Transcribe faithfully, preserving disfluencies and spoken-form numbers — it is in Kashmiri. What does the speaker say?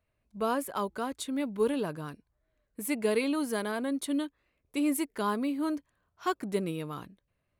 بعض اوقات چھ مےٚ بُرٕ لگان ز گھریلو زنانن چھنہٕ تہنٛزِ کامہ ہنٛد حق دنہٕ یوان۔